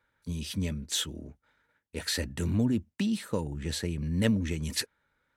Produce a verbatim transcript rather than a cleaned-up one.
Němců, jak se dmuly pýchou, že se jim nemůže nic.